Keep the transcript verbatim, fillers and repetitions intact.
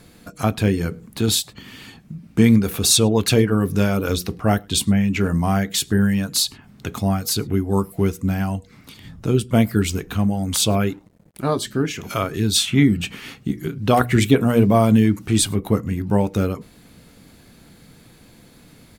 I tell you, just being the facilitator of that as the practice manager, in my experience, the clients that we work with now, those bankers that come on site, oh, it's crucial. Uh, is huge. You, doctors getting ready to buy a new piece of equipment. You brought that up.